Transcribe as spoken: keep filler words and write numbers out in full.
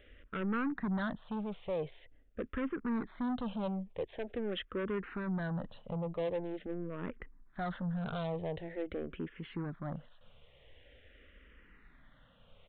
Armand could not see his face, but presently it seemed to him that something which glittered for a moment in the golden evening light fell from her eyes onto her dainty fichu of lace.